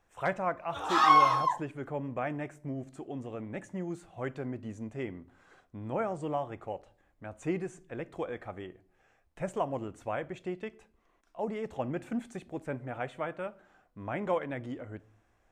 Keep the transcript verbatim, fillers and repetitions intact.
Freitag, achtzehn Uhr, herzlich willkommen bei Next Move zu unseren Next News, heute mit diesen Themen. Neuer Solarrekord, Mercedes Elektro-L K W, Tesla Model zwei bestätigt, Audi e-tron mit fünfzig Prozent mehr Reichweite, Maingau Energie erhöht